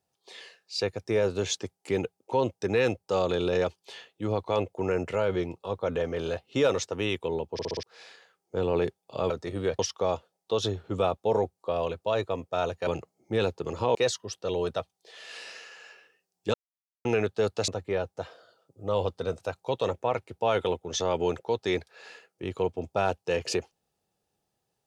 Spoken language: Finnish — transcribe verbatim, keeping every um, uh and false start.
sekä tietystikin Continentalille ja Juha Kankkunen Driving Academylle hienosta viikonlopusta. Meillä oli aivan hyviä, koska tosi hyvää porukkaa oli paikan päällä, käydään mielettömän keskusteluita. Ja ne nyt ei ole tässä takia, että nauhoittelen tätä kotona parkkipaikalla, kun saavuin kotiin viikonlopun päätteeksi.